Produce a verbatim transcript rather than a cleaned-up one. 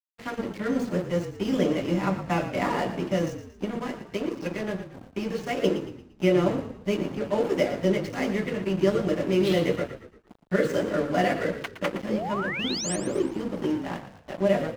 come to terms with this feeling that you have about Dad, because you know what, things are going to be the same, you know, they, you're over there. The next time you're going to be dealing with it, maybe in a different person or whatever, but until you come to peace. And I really do believe that, that whatever